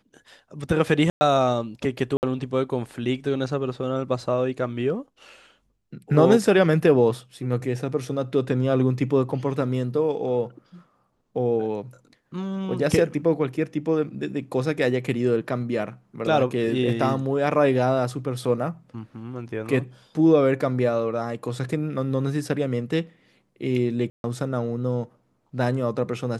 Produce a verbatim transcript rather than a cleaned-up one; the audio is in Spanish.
¿Te referís a que, que tuvo algún tipo de conflicto con esa persona en el pasado y cambió? No O, necesariamente vos, sino que esa persona tú tenía algún tipo de comportamiento o, o, o mm, ya sea que, tipo cualquier tipo de, de- de cosa que haya querido él cambiar, ¿verdad? claro, Que estaba y... muy arraigada a su persona, Ujú, que entiendo. pudo haber cambiado, ¿verdad? Hay cosas que no, no necesariamente eh, le causan a uno daño a otra persona,